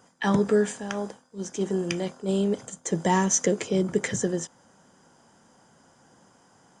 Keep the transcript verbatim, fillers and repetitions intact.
Elberfeld was given the nickname the Tabasco Kid because of his